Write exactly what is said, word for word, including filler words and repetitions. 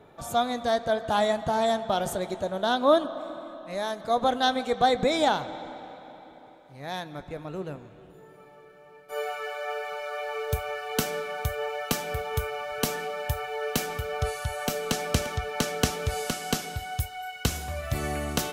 Song entitled Tayan-Tayan para sa Lagi Tanunangon. Ayan, cover namin kay Bay Bea. Ayan, Mapia Malulam.